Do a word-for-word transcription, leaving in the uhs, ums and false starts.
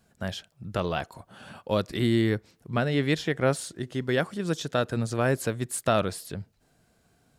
знаєш, далеко. От, і в мене є вірш якраз, який би я хотів зачитати, називається «Від старості».